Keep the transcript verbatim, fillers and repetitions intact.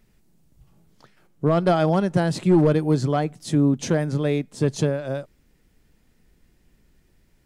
Rhonda, I wanted to ask you what it was like to translate such a, a